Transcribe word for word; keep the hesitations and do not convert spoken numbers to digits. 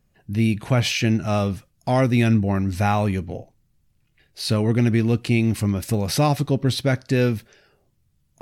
the question of, are the unborn valuable? So we're going to be looking from a philosophical perspective.